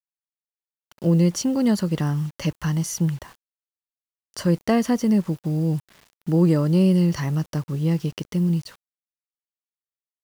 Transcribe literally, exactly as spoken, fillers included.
오늘 친구 녀석이랑 대판했습니다. 저희 딸 사진을 보고 모 연예인을 닮았다고 이야기했기 때문이죠.